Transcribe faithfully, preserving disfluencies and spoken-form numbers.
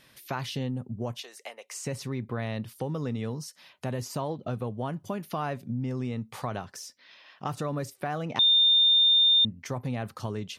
fashion, watches, and accessory brand for millennials that has sold over one point five million products. After almost failing out and dropping out of college,